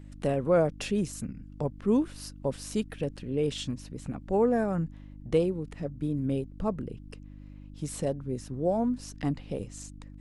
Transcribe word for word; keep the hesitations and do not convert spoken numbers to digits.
there were treason or proofs of secret relations with Napoleon, they would have been made public, he said with warmth and haste.